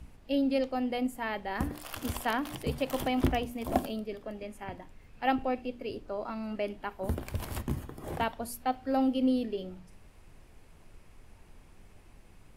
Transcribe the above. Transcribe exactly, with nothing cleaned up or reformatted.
Angel Condensada, isa. So, i-check ko pa yung price nitong Angel Condensada. Parang forty-three ito ang benta ko. Tapos, tatlong giniling.